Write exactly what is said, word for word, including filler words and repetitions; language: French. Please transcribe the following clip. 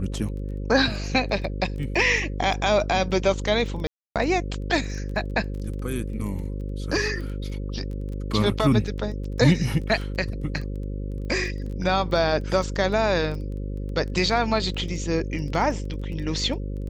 le tien. ah, ah, ah, bah dans ce cas-là, il faut mettre des paillettes. Des paillettes, non. Ça... Je ne veux pas mettre des paillettes. Non, bah dans ce cas-là, euh, bah, déjà, moi, j'utilise une base, donc une lotion.